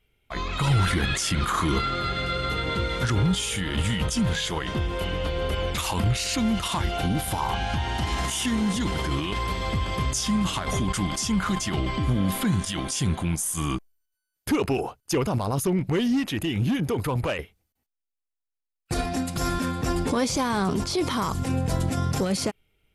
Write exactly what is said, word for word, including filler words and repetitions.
高原清河，融雪域净水，成生态古法，天佑德。青海互助青稞酒股份有限公司。特步九大马拉松唯一指定运动装备。我想去跑，我想。